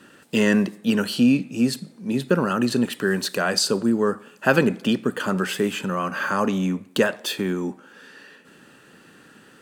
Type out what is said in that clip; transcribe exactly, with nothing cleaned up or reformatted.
And, you know, he he's he's been around. He's an experienced guy. So we were having a deeper conversation around how do you get to